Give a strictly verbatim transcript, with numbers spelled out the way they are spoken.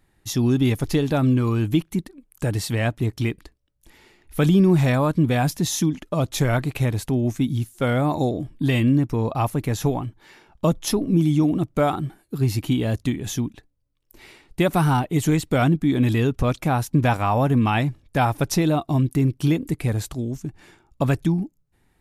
Så ude vil jeg fortælle dig om noget vigtigt, der desværre bliver glemt. For lige nu hærger den værste sult- og tørkekatastrofe i fyrre år landene på Afrikas Horn, og to millioner børn risikerer at dø af sult. Derfor har S O S Børnebyerne lavet podcasten Hvad rager det mig?, der fortæller om den glemte katastrofe, og hvad du